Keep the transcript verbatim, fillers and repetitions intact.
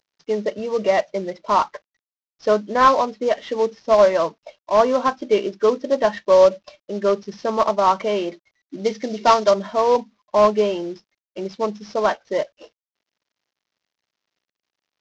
skins that you will get in this pack. So now onto the actual tutorial. All you'll have to do is go to the dashboard and go to Summer of Arcade. This can be found on Home or Games, and you just want to select it.